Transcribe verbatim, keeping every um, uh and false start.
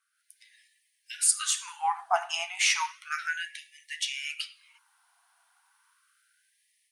Agus mór an aonú seo blachanna dúin de déag.